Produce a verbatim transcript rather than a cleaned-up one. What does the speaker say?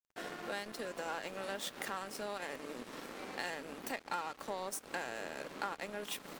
went to the English Council and and take a course, uh, uh, English